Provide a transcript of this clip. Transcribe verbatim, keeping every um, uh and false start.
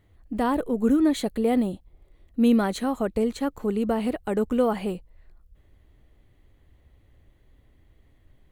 दार उघडू न शकल्याने मी माझ्या हॉटेलच्या खोलीबाहेर अडकलो आहे.